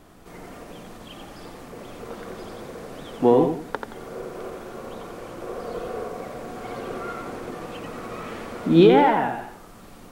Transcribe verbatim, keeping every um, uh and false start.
Bố. Yeah.